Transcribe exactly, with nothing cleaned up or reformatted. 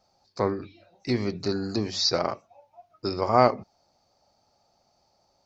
Ṭṭel ibeddel llebsa, dɣa